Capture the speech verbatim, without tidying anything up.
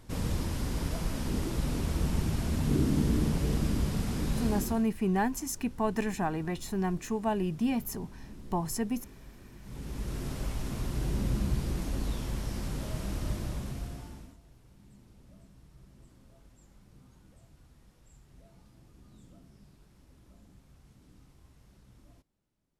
Su nas oni financijski podržali, već su nam čuvali i djecu, posebice